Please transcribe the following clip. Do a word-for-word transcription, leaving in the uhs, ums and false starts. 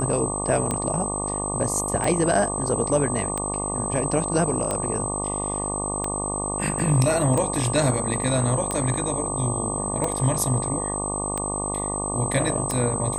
حاجه وبتاع ونطلعها، بس عايزه بقى نظبط لها برنامج. مش عارف انت رحت دهب ولا قبل كده؟ لا انا ما روحتش دهب قبل كده. انا رحت قبل كده برضو، رحت مرسى مطروح، وكانت اه. مطروح